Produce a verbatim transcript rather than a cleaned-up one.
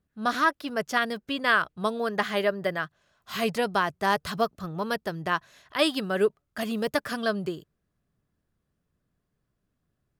ꯃꯍꯥꯛꯀꯤ ꯃꯆꯥꯅꯨꯄꯤꯅ ꯃꯉꯣꯟꯗ ꯍꯥꯏꯔꯝꯗꯅ ꯍꯥꯏꯗ꯭ꯔꯕꯥꯗꯇ ꯊꯕꯛ ꯐꯪꯕ ꯃꯇꯝꯗ ꯑꯩꯒꯤ ꯃꯔꯨꯞ ꯀꯔꯤꯃꯇ ꯈꯪꯂꯝꯗꯦ꯫